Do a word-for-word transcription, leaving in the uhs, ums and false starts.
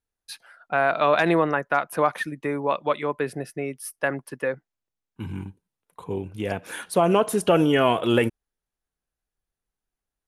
uh, or anyone like that to actually do what, what your business needs them to do. Mm-hmm. Cool. Yeah. So I noticed on your link